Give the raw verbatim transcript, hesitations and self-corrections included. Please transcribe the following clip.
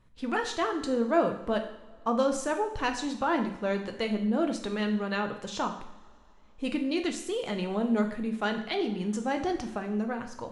He rushed out into the road, but although several passers-by declared that they had noticed a man run out of the shop, he could neither see anyone nor could he find any means of identifying the rascal.